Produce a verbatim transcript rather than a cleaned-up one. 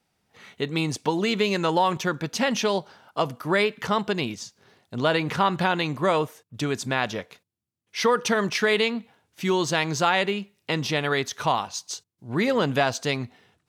It means believing in the long-term potential of great companies and letting compounding growth do its magic. Short-term trading fuels anxiety and generates costs. Real investing